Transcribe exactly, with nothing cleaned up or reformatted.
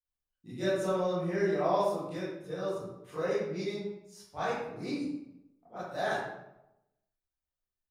You get some of them here. You also get tales of Prey meeting Spike Lee. How about that?